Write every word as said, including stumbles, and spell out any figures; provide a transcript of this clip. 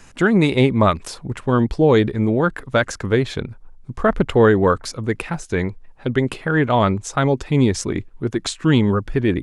During the eight months which were employed in the work of excavation, the preparatory works of the casting had been carried on simultaneously with extreme rapidity.